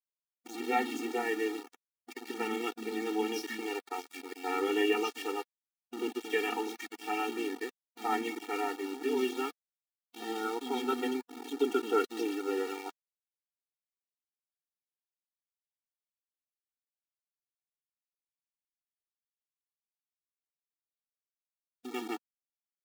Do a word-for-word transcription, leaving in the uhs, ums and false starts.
Zira zira edelim. Çünkü ben onu enine boyunca düşünerek aldım. Yani böyle yalap şalap durduk yere alınmış bir karar değildi. Ani bir karar değildi. O yüzden e, o konuda benim dört dört tecrübelerim var. Hı hı.